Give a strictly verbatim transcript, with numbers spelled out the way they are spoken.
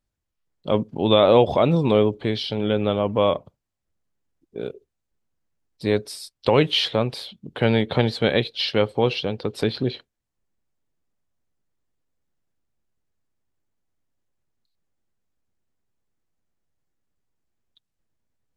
Ab- Oder auch anderen europäischen Ländern, aber äh, jetzt Deutschland kann, kann ich es mir echt schwer vorstellen, tatsächlich.